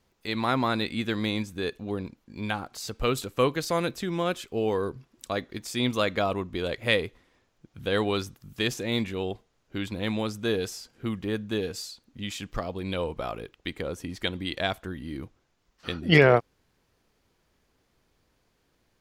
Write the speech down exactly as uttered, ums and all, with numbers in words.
in my mind, it either means that we're not supposed to focus on it too much, or like it seems like God would be like, hey, there was this angel whose name was this, who did this. You should probably know about it because he's going to be after you. In the yeah.